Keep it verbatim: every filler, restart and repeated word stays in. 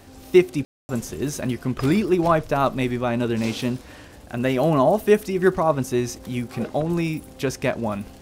fifty provinces and you're completely wiped out maybe by another nation and they own all fifty of your provinces, you can only just get one.